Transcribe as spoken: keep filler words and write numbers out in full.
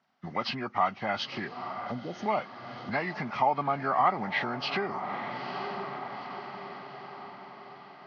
And what's in your podcast, too. And guess what? Now you can call them on your auto insurance, too.